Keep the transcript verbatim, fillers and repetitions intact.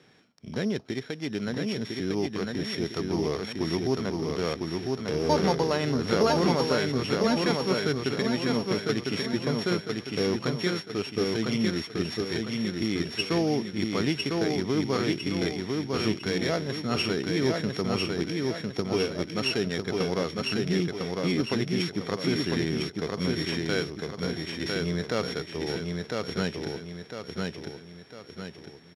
Да нет, переходили на личность, его профессия это была сколь угодно, да, сколь угодно. Форма была иной, форма была иной, да, сейчас просто это переведено в политический концерт, в контекст, что соединились, в принципе, и шоу, и политика, и выборы, и выборы, жуткая реальность наша, и, в общем-то, может быть, и, в общем-то, может быть, отношение к этому разных людей, и политический процесс, или, как многие считают, как многие считают, не имитация, то не имитация, знаете, знаете, знаете,